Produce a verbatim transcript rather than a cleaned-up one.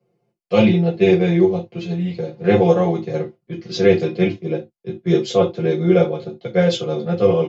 Tallinna T V juhatuse liige Revo Raudjärv ütles reedel Delfile, et püüab saatelõigu üle vaadata käesoleva nädala